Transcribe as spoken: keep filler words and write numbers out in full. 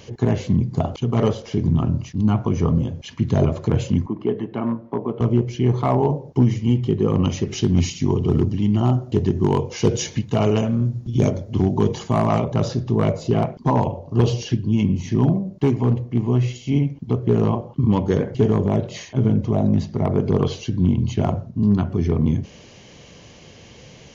Kraśnika trzeba rozstrzygnąć na poziomie szpitala w Kraśniku, kiedy tam pogotowie przyjechało, później kiedy ono się przemieściło do Lublina, kiedy było przed szpitalem, jak długo trwała ta sytuacja. Po rozstrzygnięciu tych wątpliwości dopiero mogę kierować ewentualnie sprawę do rozstrzygnięcia na poziomie